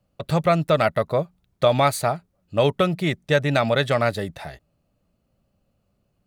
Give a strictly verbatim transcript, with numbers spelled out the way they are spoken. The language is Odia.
ପଥପ୍ରାନ୍ତ ନାଟକ, ତମାସା, ନୌଟଙ୍କି ଇତ୍ୟାଦି ନାମରେ ଜଣାଯାଇଥାଏ ।